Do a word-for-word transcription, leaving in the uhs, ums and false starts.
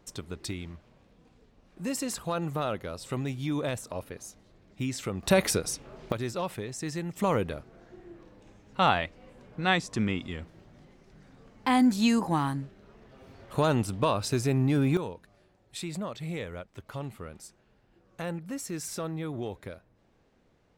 rest of the team. This is Juan Vargas from the U S office. He's from Texas, but his office is in Florida. Hi, nice to meet you. And you, Juan. Juan's boss is in New York. She's not here at the conference. And this is Sonia Walker.